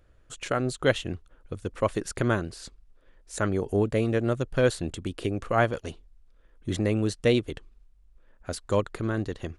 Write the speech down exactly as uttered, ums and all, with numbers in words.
transgression of the prophet's commands, Samuel ordained another person to be king privately, whose name was David, as God commanded him.